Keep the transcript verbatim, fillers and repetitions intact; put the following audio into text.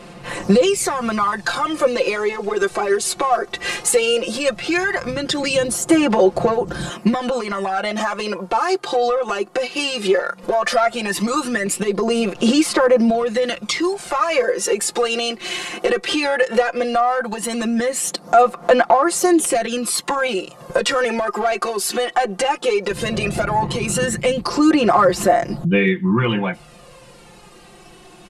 They saw Menard come from the area where the fire sparked, saying he appeared mentally unstable, quote, mumbling a lot and having bipolar-like behavior. While tracking his movements, they believe he started more than two fires, explaining it appeared that Menard was in the midst of an arson-setting spree. Attorney Mark Reichel spent a decade defending federal cases, including arson. They really went